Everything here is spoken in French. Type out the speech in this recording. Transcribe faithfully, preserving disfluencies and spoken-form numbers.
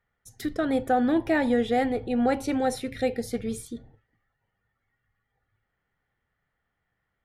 tout en étant non cariogène et moitié moins sucré que celui-ci.